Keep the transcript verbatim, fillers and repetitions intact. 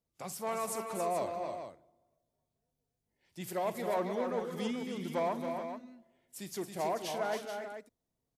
Das war also klar. Die Frage war nur noch, wie und wann sie zur Tat schreitet